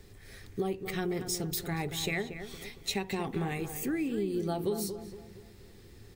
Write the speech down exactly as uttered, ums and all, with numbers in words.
Like, comment, subscribe, share. Check out my three levels